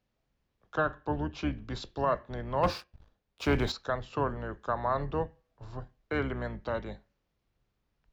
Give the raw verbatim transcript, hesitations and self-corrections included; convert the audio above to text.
как получить бесплатный нож через консольную команду в elementary